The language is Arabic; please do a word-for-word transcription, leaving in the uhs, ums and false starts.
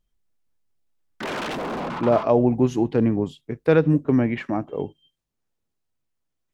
لا، اول جزء وتاني جزء، التالت ممكن ما يجيش معاك قوي.